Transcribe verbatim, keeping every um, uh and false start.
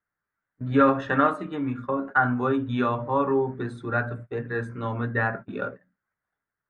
گیاهشناسی که میخواد انواع گیاها رو به صورت فهرستنامه در بیاره